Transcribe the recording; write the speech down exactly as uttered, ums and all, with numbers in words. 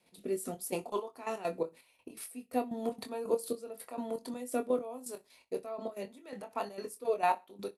de pressão sem colocar água. E fica muito mais gostoso, ela fica muito mais saborosa. Eu estava morrendo de medo da panela estourar tudo